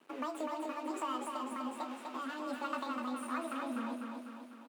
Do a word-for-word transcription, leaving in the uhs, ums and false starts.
Bikes, bikes, bikes, bikes, bikes, bikes, bikes, bikes, bikes, bikes, bikes, bikes, bikes, bikes, bikes,